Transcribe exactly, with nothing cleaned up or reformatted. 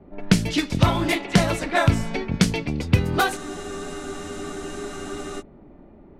Cute ponytails and girls.